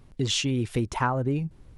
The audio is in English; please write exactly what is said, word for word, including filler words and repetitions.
Is she fatality?